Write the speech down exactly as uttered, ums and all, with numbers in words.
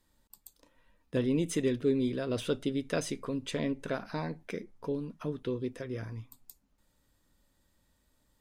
Dagli inizi del duemila la sua attività si concentra anche con autori italiani.